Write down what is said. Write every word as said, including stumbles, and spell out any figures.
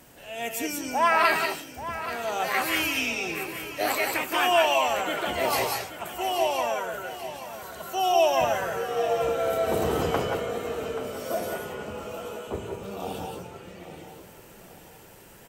two, ah, uh, three, four, four, four.